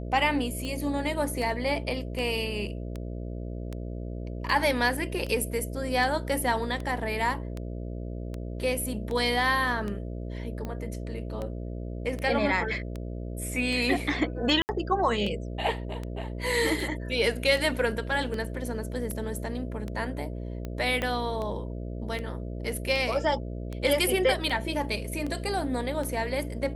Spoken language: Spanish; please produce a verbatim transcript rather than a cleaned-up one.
para mí sí es uno negociable el que, además de que esté estudiado, que sea una carrera que sí pueda, ay, ¿cómo te explico? Es que a lo mejor, sí. Dilo así como es. Sí, es que de pronto para algunas personas pues esto no es tan importante, pero bueno, es que, o sea, es que siento, te... mira, fíjate, siento que los no negociables de